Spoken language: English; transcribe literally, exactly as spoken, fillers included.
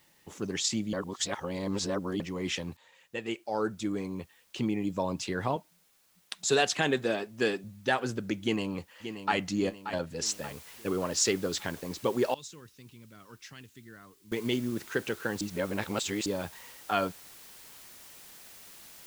for their C V R programs at graduation, that they are doing community volunteer help. So that's kind of the, the, that was the beginning, beginning idea of this thing, that we want to save those kind of things. But we also are thinking about, or trying to figure out, maybe with cryptocurrencies, they have an economic of